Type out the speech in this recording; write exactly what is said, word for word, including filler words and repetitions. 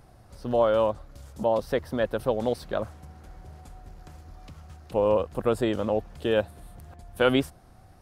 så var jag bara sex meter från Oskar på, på receiven. Och, för jag visste